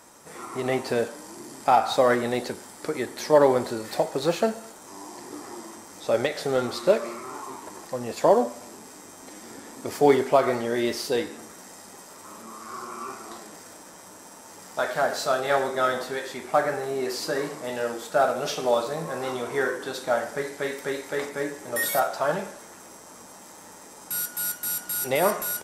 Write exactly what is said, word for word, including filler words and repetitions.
you need to, ah sorry, you need to put your throttle into the top position, so maximum stick on your throttle before you plug in your E S C. Okay, so now we're going to actually plug in the E S C and it'll start initializing, and then you'll hear it just going beep, beep, beep, beep, beep, and it'll start toning. Now